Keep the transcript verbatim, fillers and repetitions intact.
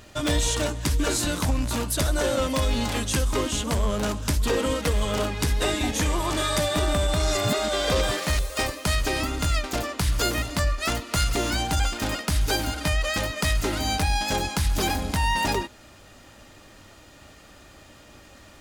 مثل خون تو تنم، آی که چه خوشحالم تو رو دارم ای جونم.